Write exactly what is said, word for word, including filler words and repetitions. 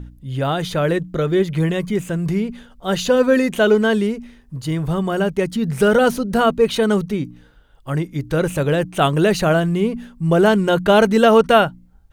या शाळेत प्रवेश घेण्याची संधी अशा वेळी चालून आली जेव्हा मला त्याची जरासुद्धा अपेक्षा नव्हती आणि इतर सगळ्या चांगल्या शाळांनी मला नकार दिला होता.